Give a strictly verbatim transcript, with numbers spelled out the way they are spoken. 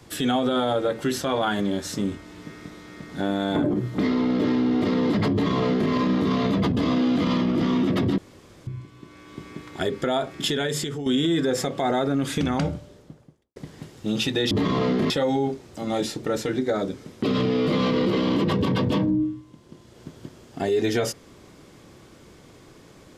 Final da, da Crystalline, assim. Uh... Aí pra tirar esse ruído, essa parada no final, a gente deixa o, o noise suppressor ligado. Aí ele já...